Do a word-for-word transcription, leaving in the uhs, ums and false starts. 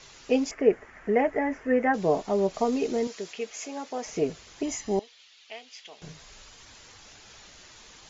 Instead, let us redouble our commitment to keep Singapore safe, peaceful, and strong.